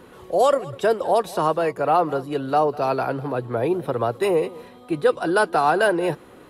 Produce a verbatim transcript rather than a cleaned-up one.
और चंद और सहाबा कराम रज़ी अल्लाह ताला अन्हुम अजमाइन फरमाते हैं कि जब अल्लाह ताला ने